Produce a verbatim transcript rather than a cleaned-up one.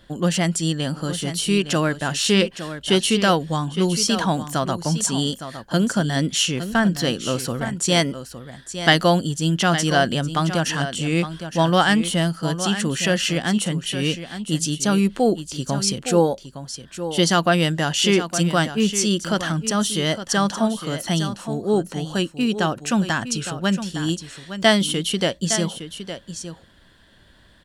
洛杉矶联合学区周二表示，学区的网络系统遭到攻击，很可能是犯罪勒索软件。白宫已经召集了联邦调查局、网络安全和基础设施安全局以及教育部提供协助。学校官员表示，尽管预计课堂教学、交通和餐饮服务不会遇到重大技术问题，但学区的一些